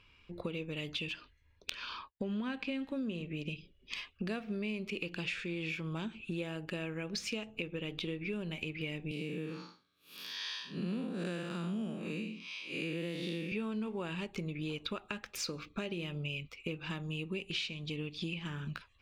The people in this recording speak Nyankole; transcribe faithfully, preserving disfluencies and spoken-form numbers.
kukora ebiragiro. Omu mwaka enkumi ibiri gavumenti ekashwijuma yagarura busya ebiragiro byona ebyabiire byona obwahati nibyetwa Acts of Parliament ebihamiibwe ishengero ry'ihanga.